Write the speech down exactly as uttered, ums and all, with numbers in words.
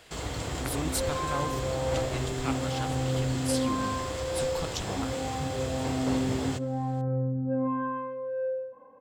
Sulzbachlauf und partnerschaftliche Beziehungen zu Koczowar.